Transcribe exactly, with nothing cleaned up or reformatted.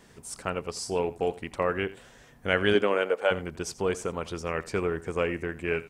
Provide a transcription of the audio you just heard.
it's kind of a slow, bulky target, and I really don't end up having to displace that much as an artillery because I either get